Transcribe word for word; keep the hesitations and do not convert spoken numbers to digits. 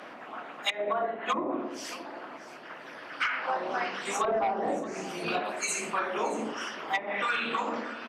m one into q one balance is equal to m two into